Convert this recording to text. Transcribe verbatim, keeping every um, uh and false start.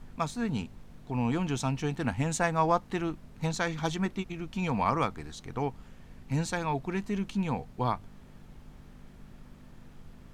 まあ、すでにこのよんじゅうさんちょうえんというのは返済が終わってる、返済始めている企業もあるわけですけど、返済が遅れている企業は